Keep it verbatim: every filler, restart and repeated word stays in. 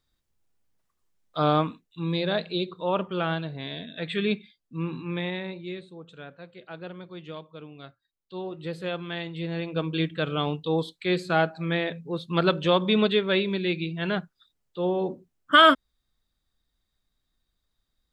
अ, मेरा एक और प्लान है एक्चुअली। मैं ये सोच रहा था कि अगर मैं कोई जॉब करूंगा तो जैसे अब मैं इंजीनियरिंग कंप्लीट कर रहा हूँ तो उसके साथ में उस मतलब जॉब भी मुझे वही मिलेगी है ना। तो हाँ